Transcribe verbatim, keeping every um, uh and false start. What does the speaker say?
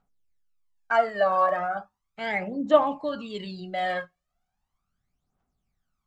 Allora, è un gioco di rime.